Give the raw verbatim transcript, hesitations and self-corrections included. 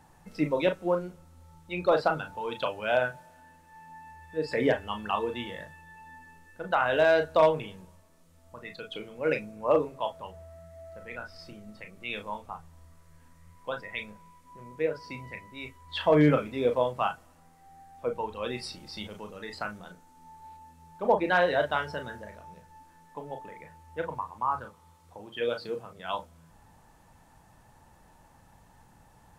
節目一般應該新聞部去做嘅，啲死人冧樓嗰啲嘢。咁但係咧，當年我哋就就用咗另外一種角度，就比較煽情啲嘅方法。嗰陣時興用比較煽情啲、催淚啲嘅方法去報導一啲時事，去報導一啲新聞。咁我記得有一單新聞就係咁嘅，公屋嚟嘅，一個媽媽就抱住一個小朋友，